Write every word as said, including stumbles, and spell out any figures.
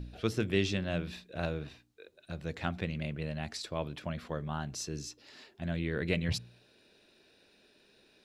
what's the vision of of of the company maybe the next twelve to twenty-four months? Is I know you're again you're